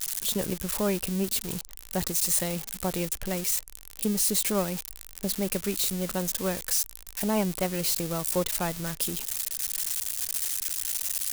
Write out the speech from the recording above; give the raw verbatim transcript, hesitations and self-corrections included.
Fortunately, before he can reach me, that is to say, the body of the place, he must destroy, must make a breach in the advanced works, and I am devilishly well fortified, Marquis.